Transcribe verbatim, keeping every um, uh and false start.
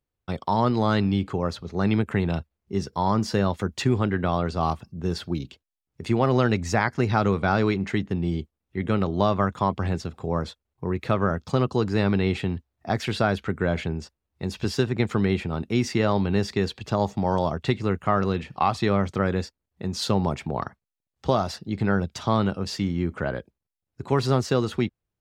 My online knee course with Lenny Macrina is on sale for two hundred dollars off this week. If you want to learn exactly how to evaluate and treat the knee, you're going to love our comprehensive course where we cover our clinical examination, exercise progressions, and specific information on A C L, meniscus, patellofemoral, articular cartilage, osteoarthritis, and so much more. Plus, you can earn a ton of C E U credit. The course is on sale this week.